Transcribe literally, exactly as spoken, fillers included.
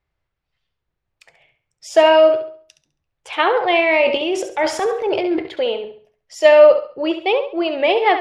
So talent layer I Ds are something in between. So we think we may have